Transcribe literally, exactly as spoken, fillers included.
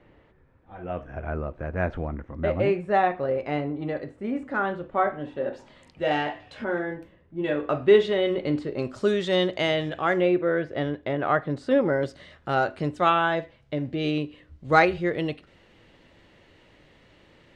I love that. I love that. That's wonderful. Melanie? Exactly. And, you know, it's these kinds of partnerships that turn, you know, a vision into inclusion, and our neighbors and, and our consumers uh, can thrive and be right here in the